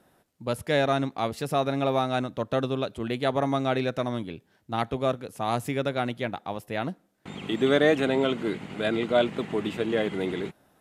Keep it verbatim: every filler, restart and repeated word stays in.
Bus കയറാനും അവശ്യ സാധനങ്ങൾ വാങ്ങാനും തൊട്ടടുത്തുള്ള ചുള്ളിക്കാപ്പുറം അങ്ങാടിയിലെത്തണമെങ്കിൽ നാട്ടുകാർക്ക് സാഹസികത കാണിക്കേണ്ട അവസ്ഥയാണ്. ഇതുവരെ ജനങ്ങൾക്ക് വേനൽക്കാലത്ത് പൊടിശല്യമായിരുന്നെങ്കിൽ